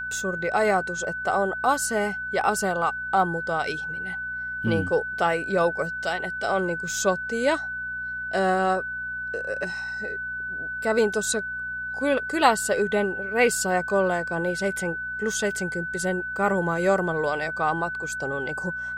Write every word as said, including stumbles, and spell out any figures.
absurdi ajatus, että on ase ja aseella ammutaan ihminen. Mm. Niin kuin, tai joukoittain, että on niin kuin sotia. Öö, kävin tuossa kylässä yhden reissaajakollegani seitsemän, plus seitsemänkymppisen Karhumaan Jorman luona, joka on matkustanut niin kuin